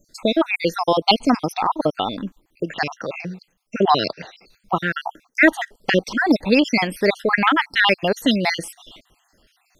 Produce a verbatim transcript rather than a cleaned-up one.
twenty years old, that's almost all of them. Exactly. Right. Wow. That's a ton of patients that if we're not diagnosing this